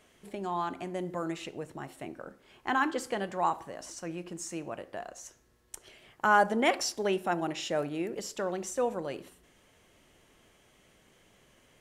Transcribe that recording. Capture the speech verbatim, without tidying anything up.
thing on and then burnish it with my finger. And I'm just going to drop this so you can see what it does. Uh, the next leaf I want to show you is sterling silver leaf.